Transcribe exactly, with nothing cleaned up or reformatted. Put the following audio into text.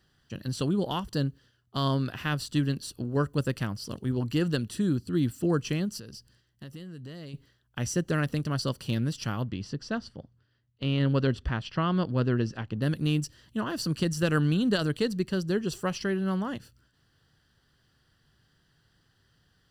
And so we will often um, have students work with a counselor. We will give them two, three, four chances. And at the end of the day, I sit there and I think to myself, can this child be successful? And whether it's past trauma, whether it is academic needs, you know, I have some kids that are mean to other kids because they're just frustrated on life.